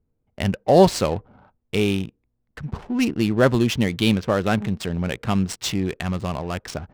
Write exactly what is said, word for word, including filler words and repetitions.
and also a completely revolutionary game as far as I'm concerned when it comes to Amazon Alexa.